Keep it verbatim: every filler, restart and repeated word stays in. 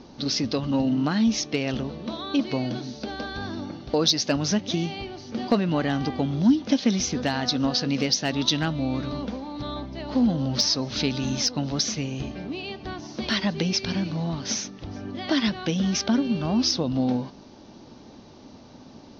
tudo se tornou mais belo e bom. Hoje estamos aqui, comemorando com muita felicidade o nosso aniversário de namoro. Como sou feliz com você! Parabéns para nós! Parabéns para o nosso amor!